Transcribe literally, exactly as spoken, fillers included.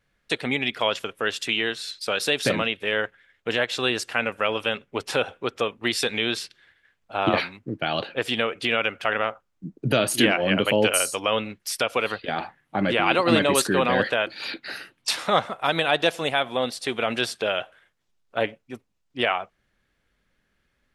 to community college for the first two years, so I saved some Same. money there, which actually is kind of relevant with the with the recent news. Yeah, Um, valid. if you know, do you know what I'm talking about? The student Yeah, loan yeah, like the defaults. the loan stuff, whatever. Yeah, I might Yeah, I be don't I really might know be what's screwed going on with there. that. I mean, I definitely have loans too, but I'm just uh, I yeah,